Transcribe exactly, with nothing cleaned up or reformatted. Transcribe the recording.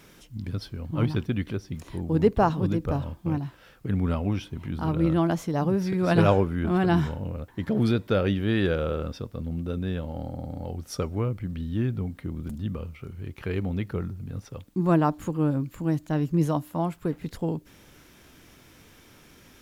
Bien sûr. Voilà. Ah oui, c'était du classique. Pour, au départ, au, au départ. départ ouais. Voilà. Oui, le Moulin Rouge, c'est plus. Ah oui, la... non, là, c'est la revue. C'est, voilà. c'est la revue. Voilà. Voilà. Et quand vous êtes arrivé il y a un certain nombre d'années en, en Haute-Savoie, publié, donc vous vous êtes dit, bah, je vais créer mon école, c'est bien ça. Voilà, pour, pour être avec mes enfants, je ne pouvais plus trop.